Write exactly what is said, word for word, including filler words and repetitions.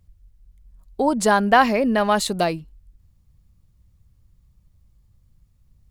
ਉਹ ਜਾਂਦਾ ਹੈ ਨਵਾਂ ਸ਼ੁਦਾਈ.